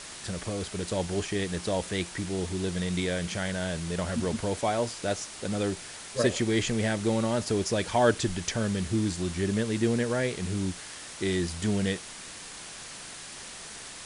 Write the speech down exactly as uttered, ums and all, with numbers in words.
in a post, but it's all bullshit and it's all fake people who live in India and China and they don't have real profiles. That's another right. situation we have going on. So it's like hard to determine who's legitimately doing it right and who is doing it